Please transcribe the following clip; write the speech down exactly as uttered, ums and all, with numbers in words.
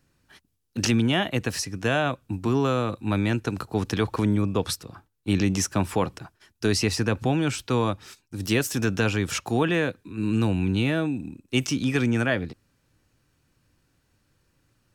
Для меня это всегда было моментом какого-то легкого неудобства или дискомфорта. То есть я всегда помню, что в детстве, да даже и в школе, ну, мне эти игры не нравились.